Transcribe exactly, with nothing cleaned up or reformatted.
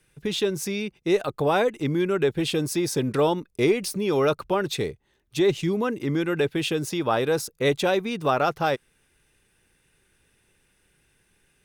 Deficiency એ acquired ઇમ્યુનોડેફિશિયન્સી syndrome એઇડ્સની ઓળખ પણ છે, જે હ્યુમન ઇમ્યુનોડેફિશિયન્સી વાયરસ એચઆઇવી દ્વારા થાય.